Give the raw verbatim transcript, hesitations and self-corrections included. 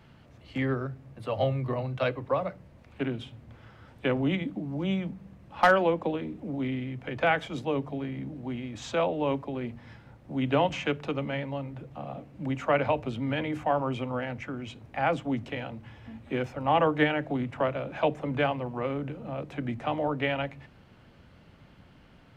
Here, it's a homegrown type of product. It is. Yeah, we, we hire locally, we pay taxes locally, we sell locally. We don't ship to the mainland. Uh, we try to help as many farmers and ranchers as we can. If they're not organic, we try to help them down the road uh, to become organic.